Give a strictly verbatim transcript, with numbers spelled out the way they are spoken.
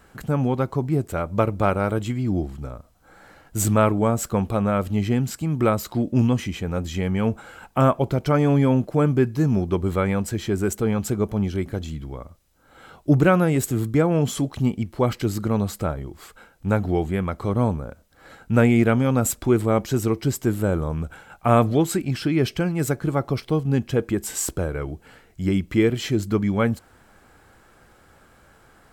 młoda kobieta, Barbara Radziwiłłówna. Zmarła, skąpana w nieziemskim blasku, unosi się nad ziemią, a otaczają ją kłęby dymu dobywające się ze stojącego poniżej kadzidła. Ubrana jest w białą suknię i płaszcz z gronostajów. Na głowie ma koronę. Na jej ramiona spływa przezroczysty welon, a włosy i szyję szczelnie zakrywa kosztowny czepiec z pereł. Jej pierś zdobi łańcuch